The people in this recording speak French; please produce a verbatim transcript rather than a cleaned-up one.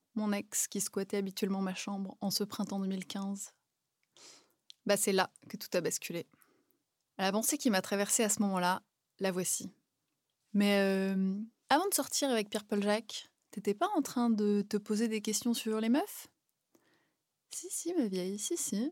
mon ex qui squattait habituellement ma chambre en ce printemps deux mille quinze. Bah c'est là que tout a basculé. La pensée qui m'a traversée à ce moment-là, la voici. Mais euh, avant de sortir avec Pierre-Paul Jacques, t'étais pas en train de te poser des questions sur les meufs ? Si, si, ma vieille, si, si.